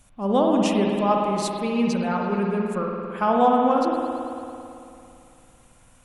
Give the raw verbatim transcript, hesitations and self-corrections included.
Alone she had fought these fiends and outwitted them for how long was it?